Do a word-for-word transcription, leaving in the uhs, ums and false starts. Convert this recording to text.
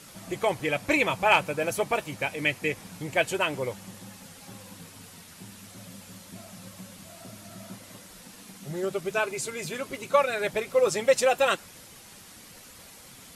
che compie la prima parata della sua partita e mette in calcio d'angolo. Un minuto più tardi sugli sviluppi di corner è pericolosa invece l'Atalanta.